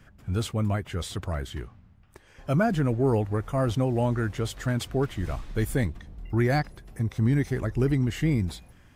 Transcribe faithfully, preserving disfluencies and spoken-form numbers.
And this one might just surprise you. Imagine a world where cars no longer just transport you. They think, react, and communicate like living machines.